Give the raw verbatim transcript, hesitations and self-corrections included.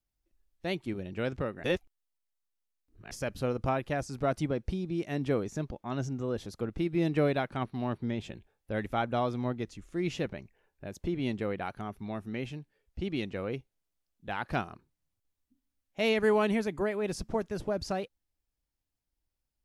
Thank you and enjoy the program. This Next episode of the podcast is brought to you by P B and Joey. Simple, honest, and delicious. Go to P B and Joey dot com for more information. thirty-five dollars or more gets you free shipping. That's P B and Joey dot com for more information. P B and Joey dot com. Hey everyone, here's a great way to support this website